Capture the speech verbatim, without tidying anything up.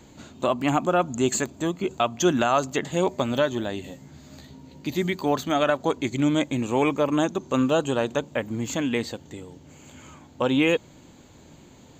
तो अब यहाँ पर आप देख सकते हो कि अब जो लास्ट डेट है वो पंद्रह जुलाई है। किसी भी कोर्स में अगर आपको इग्नू में इनरोल करना है तो पंद्रह जुलाई तक एडमिशन ले सकते हो। और ये